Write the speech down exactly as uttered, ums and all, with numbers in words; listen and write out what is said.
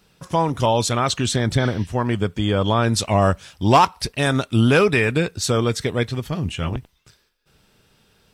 phone calls, and Oscar Santana informed me that the uh, lines are locked and loaded. So let's get right to the phone, shall we?